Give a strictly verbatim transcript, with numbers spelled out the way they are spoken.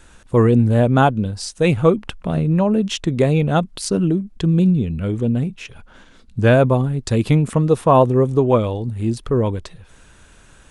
For in their madness they hoped by knowledge to gain absolute dominion over nature, thereby taking from the Father of the world his prerogative.